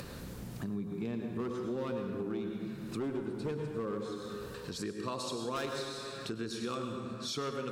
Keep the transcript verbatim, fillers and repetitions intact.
And we begin at verse one and we'll read through to the tenth verse as the apostle writes to this young servant